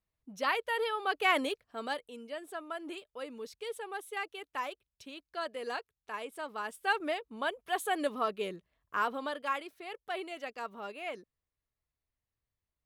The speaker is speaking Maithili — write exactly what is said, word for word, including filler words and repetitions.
जाहि तरहेँ ओ मैकेनिक हमर इंजन सम्बन्धी ओहि मुश्किल समस्याकेँ ताकि ठीक कऽ देलक ताहिसँ वास्तवमे मन प्रसन्न भऽ गेल। आब हमर गाड़ी फेर पहिने जकाँ भऽ गेल।